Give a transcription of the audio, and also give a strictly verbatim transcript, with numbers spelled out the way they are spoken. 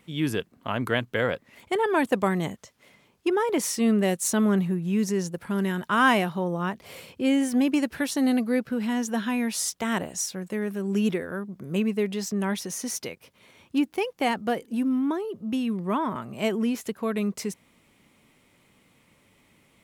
use it. I'm Grant Barrett. And I'm Martha Barnett. You might assume that someone who uses the pronoun I a whole lot is maybe the person in a group who has the higher status, or they're the leader, or maybe they're just narcissistic. You'd think that, but you might be wrong, at least according to